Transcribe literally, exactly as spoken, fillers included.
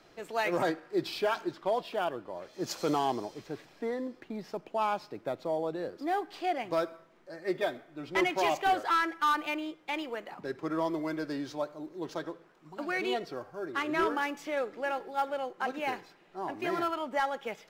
His legs. Right. It's, shat it's called ShatterGuard. It's phenomenal. It's a thin piece of plastic. That's all it is. No kidding. But again, there's no prop. And it just goes there. on on any any window. They put it on the window. They use like looks like a, my Where hands do you, are hurting. I know, Yours? mine too. Little a little uh, yeah. Oh, I'm feeling man. a little delicate.